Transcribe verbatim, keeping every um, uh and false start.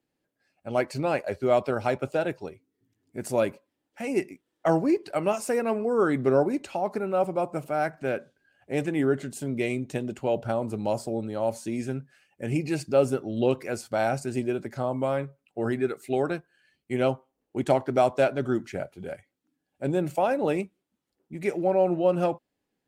And like tonight, I threw out there hypothetically. It's like, hey, are we, I'm not saying I'm worried, but are we talking enough about the fact that Anthony Richardson gained ten to twelve pounds of muscle in the offseason and he just doesn't look as fast as he did at the combine or he did at Florida? You know, we talked about that in the group chat today. And then finally, you get one-on-one help